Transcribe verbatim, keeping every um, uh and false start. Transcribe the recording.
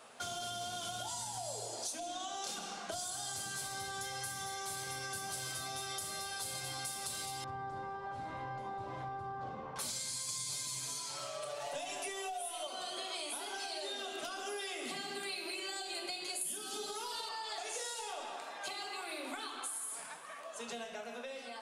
Xin chào tất cả các quý vị.